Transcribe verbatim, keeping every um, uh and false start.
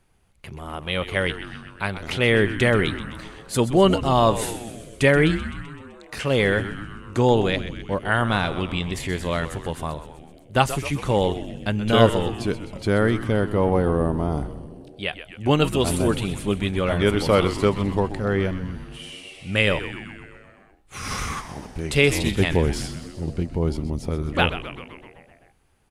Come on, Mayo Kerry and Clare Derry. So one of Derry, Clare, Galway or Armagh will be in this year's All-Ireland football final. That's what you call a novel. Jer- Jer- Derry, Clare, Galway or Armagh. Yeah, one of those and four teams will be in the All-Ireland. The other side is Dublin, Cork, Kerry and Mayo. Big, Tasty, all the big boys. All the big boys on one side of the ball.